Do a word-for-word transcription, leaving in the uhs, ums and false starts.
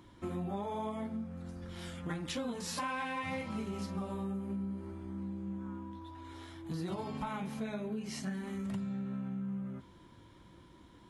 The warmth ring true inside these bones as the old pine fell we sang.